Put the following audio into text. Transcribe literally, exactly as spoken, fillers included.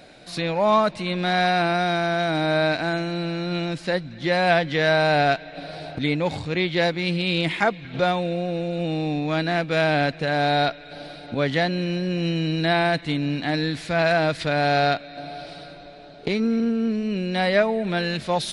صراط ماء ثجاجا لنخرج به حبا ونباتا وجنات ألفافا إن يوم الفصل